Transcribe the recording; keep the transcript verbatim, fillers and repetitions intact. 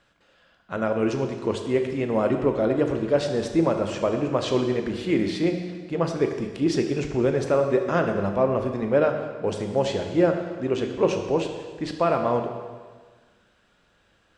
Αναγνωρίζουμε ότι η εικοστή έκτη Ιανουαρίου προκαλεί διαφορετικά συναισθήματα στους υπαλλήλους μας σε όλη την επιχείρηση και είμαστε δεκτικοί σε εκείνους που δεν αισθάνονται άνετα να πάρουν αυτή την ημέρα ως δημόσια αργία, δήλωσε εκπρόσωπος της Paramount